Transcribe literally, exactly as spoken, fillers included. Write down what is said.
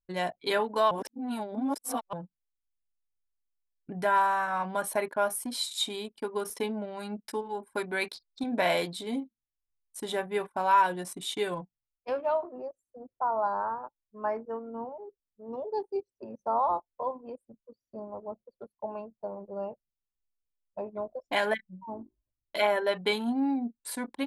Olha, eu gosto em uma só da uma série que eu assisti, que eu gostei muito, foi Breaking Bad. Você já viu falar? Já assistiu? Eu já ouvi assim falar, mas eu não, nunca assisti, só ouvi assim por cima, algumas pessoas comentando, né? Mas nunca assisti, Ela é não. ela é bem surpreendente,